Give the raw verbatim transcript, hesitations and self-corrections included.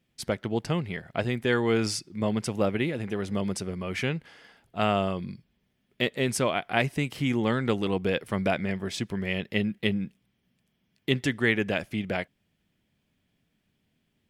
respectable tone here. I think there was moments of levity. I think there was moments of emotion. Um, and, and so I, I think he learned a little bit from Batman versus Superman and, and integrated that feedback.